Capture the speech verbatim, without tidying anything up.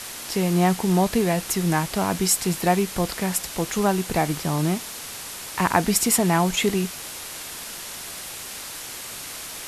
Chcete nejakú motiváciu na to, aby ste zdravý podcast počúvali pravidelne a aby ste sa naučili